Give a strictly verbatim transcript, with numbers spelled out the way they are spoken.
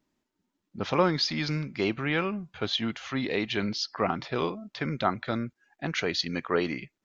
The following season, Gabriel pursued free agents Grant Hill, Tim Duncan and Tracy McGrady.